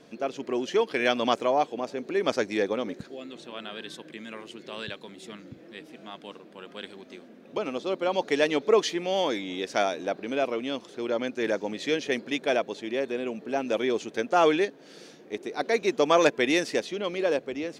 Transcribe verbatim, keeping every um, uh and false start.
aumentar su producción, generando más trabajo, más empleo y más actividad económica. ¿Cuándo se van a ver esos primeros resultados de la comisión eh, firmada por, por el Poder Ejecutivo? Bueno, nosotros esperamos que el año próximo, y esa, la primera reunión seguramente de la comisión ya implica la posibilidad de tener un plan de riego sustentable. Este, acá hay que tomar la experiencia, si uno mira la experiencia